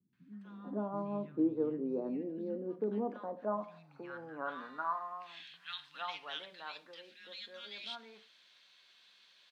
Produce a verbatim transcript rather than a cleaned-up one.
Đó, khi Julia mio nous sommes au printemps, j'envoie les marguerites fleurir dans les